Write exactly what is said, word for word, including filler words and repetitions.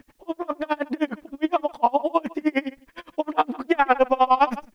ผมทำงานดึกผมไม่ยอมมาขอโอทีผมทำทุกอย่างเลยบอส